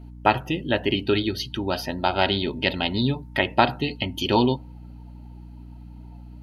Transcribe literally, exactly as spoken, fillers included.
Parte la teritorio situas en Bavario, Germanio kaj parte en Tirolo.